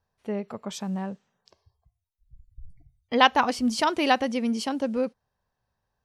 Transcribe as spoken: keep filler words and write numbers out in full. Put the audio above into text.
Coco Chanel. Lata osiemdziesiąte i lata dziewięćdziesiąte były